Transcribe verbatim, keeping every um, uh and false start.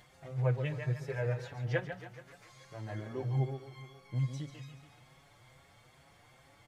On voit bien que c'est la version Jump. Là, on a le logo mythique